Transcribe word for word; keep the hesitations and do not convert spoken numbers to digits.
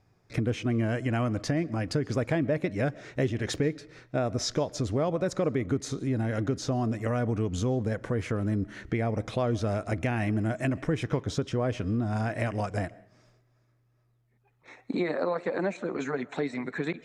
conditioning, uh, you know, in the tank, mate, too, because they came back at you, as you'd expect, uh, the Scots as well. But that's got to be a good, you know, a good sign that you're able to absorb that pressure and then be able to close a, a game in a, in a pressure cooker situation uh, out like that. Yeah, like initially it was really pleasing because each